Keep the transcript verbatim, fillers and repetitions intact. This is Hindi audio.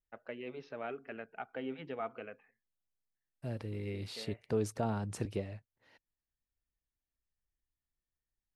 आपका ये भी सवाल गलत, आपका ये भी जवाब गलत है। अरे ठीक है। शिट, तो इसका आंसर क्या है?